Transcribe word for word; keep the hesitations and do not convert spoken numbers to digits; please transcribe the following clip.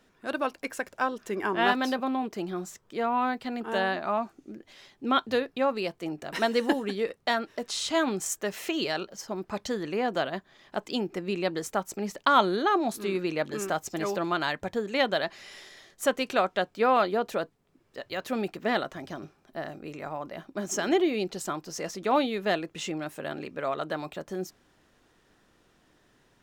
Ja, det var exakt allting annat. Nej, men det var någonting han... Sk- jag kan inte... Mm. Ja. Ma- du, jag vet inte. Men det vore ju en, ett tjänstefel som partiledare att inte vilja bli statsminister. Alla måste ju vilja bli mm. statsminister mm. om man är partiledare. Så att det är klart att jag, jag tror att jag tror mycket väl att han kan eh, vilja ha det. Men sen är det ju intressant att se. Alltså jag är ju väldigt bekymrad för den liberala demokratins